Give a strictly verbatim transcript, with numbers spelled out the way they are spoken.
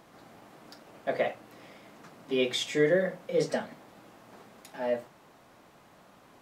Okay, the extruder is done. I've